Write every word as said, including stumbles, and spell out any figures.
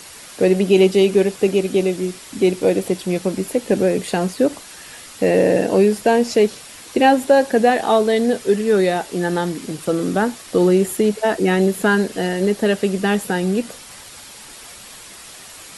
Böyle bir geleceği görüp de geri gelebil gelip öyle seçim yapabilsek de böyle bir şans yok. Ee, o yüzden şey biraz da kader ağlarını örüyor ya inanan bir insanım ben. Dolayısıyla yani sen e, ne tarafa gidersen git